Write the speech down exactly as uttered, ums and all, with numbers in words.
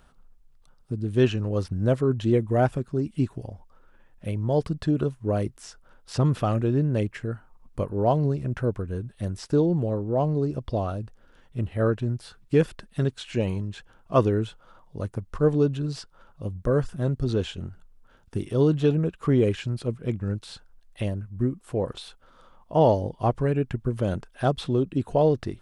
The division was never geographically equal. A multitude of rights, some founded in nature, but wrongly interpreted and still more wrongly applied, inheritance, gift, and exchange, others, like the privileges of birth and position, the illegitimate creations of ignorance and brute force, all operated to prevent absolute equality.